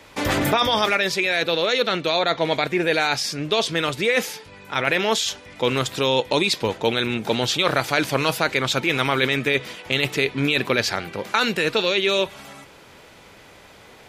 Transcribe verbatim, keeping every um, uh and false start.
Vamos a hablar enseguida de todo ello, tanto ahora como a partir de las dos menos diez. Hablaremos con nuestro obispo, con el con Monseñor Rafael Zornoza, que nos atiende amablemente en este miércoles santo. Antes de todo ello,